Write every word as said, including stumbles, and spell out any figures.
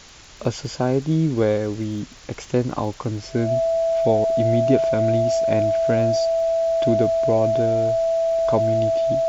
A society where we extend our concern for immediate families and friends to the broader community.